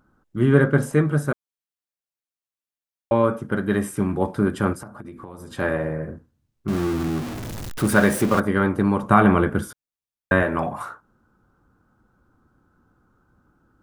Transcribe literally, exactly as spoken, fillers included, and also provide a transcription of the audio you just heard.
Vivere per sempre sarebbe un po', ti perderesti un botto, c'è un sacco di cose, cioè mm, tu saresti praticamente immortale, ma le persone eh, no.